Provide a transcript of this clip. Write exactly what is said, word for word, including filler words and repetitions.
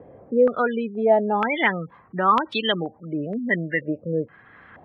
Nhưng Olivia nói rằng đó chỉ là một điển hình về việc người